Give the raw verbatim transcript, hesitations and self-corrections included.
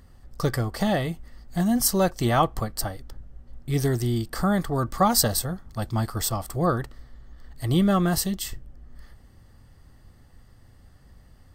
Click OK, and then select the output type, either the current word processor, like Microsoft Word, an email message,